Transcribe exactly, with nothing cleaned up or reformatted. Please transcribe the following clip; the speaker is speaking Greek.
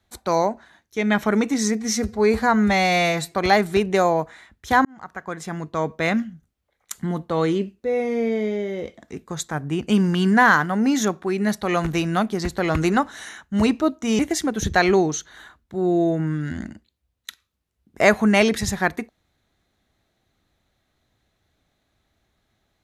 αυτό και με αφορμή τη συζήτηση που είχαμε στο live βίντεο, ποια από τα κορίτσια μου το είπε. Μου το είπε η Κωνσταντίνα, η Μίνα, νομίζω, που είναι στο Λονδίνο και ζει στο Λονδίνο. Μου είπε ότι η αντίθεση με τους Ιταλούς που έχουν έλλειψη σε χαρτί